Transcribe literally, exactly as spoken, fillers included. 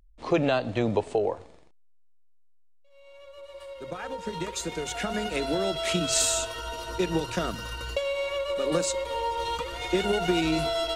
could not do before. The Bible predicts that there's coming a world peace. It will come. But listen, it will be